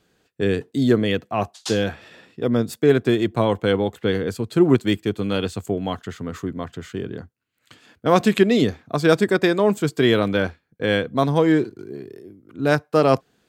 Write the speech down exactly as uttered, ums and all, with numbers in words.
Eh, I och med att eh, ja, men spelet i powerplay och boxplay är så otroligt viktigt och när det är så få matcher som är sju matchers serie. Men vad tycker ni? Alltså jag tycker att det är enormt frustrerande. Eh, man har ju lättare att